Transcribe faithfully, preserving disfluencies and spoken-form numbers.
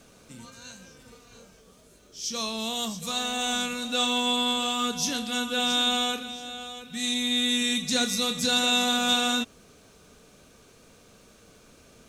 شاه فردا چقدر بی جزاتن